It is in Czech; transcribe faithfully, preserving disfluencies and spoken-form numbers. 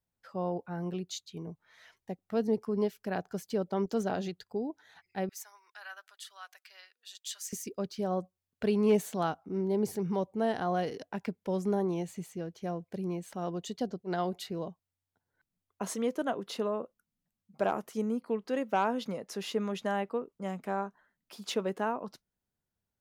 a angličtinu. Tak povedz mi kľudne v krátkosti o tomto zážitku. Aj by som rada počula také, že čo si si odtiaľ priniesla, nemyslím hmotné, ale aké poznanie si si odtiaľ priniesla, alebo čo ťa to naučilo? Asi mě to naučilo brát jiný kultury vážně, což je možná jako nějaká kýčovitá